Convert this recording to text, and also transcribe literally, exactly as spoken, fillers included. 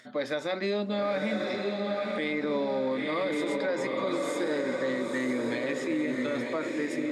Pues ha salido nueva gente, pero no, esos clásicos eh, de, de Diomedes y en todas partes.